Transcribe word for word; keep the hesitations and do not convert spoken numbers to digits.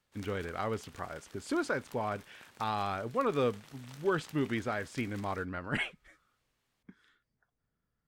enjoyed it. I was surprised because Suicide Squad, uh, one of the worst movies I've seen in modern memory.